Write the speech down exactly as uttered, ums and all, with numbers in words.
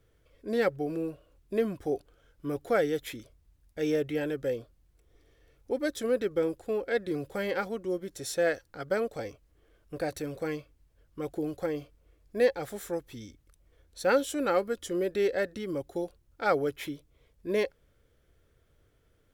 ne abomu ne mpo mako a yɛtwi ɛyɛ aduane bɛn. Wobɛtumi de banku adi nkwan ahodoɔ bi te sɛ abɛnkwan, nkatenkwan, makonkwan ne afoforo pii. Saa nso na wobɛtumi de adi mako a watwi ne